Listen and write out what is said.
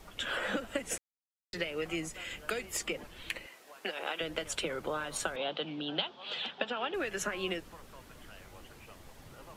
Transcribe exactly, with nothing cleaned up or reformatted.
today with his goat skin. No, I don't. That's terrible. I'm sorry, I didn't mean that. But I wonder where this hyena...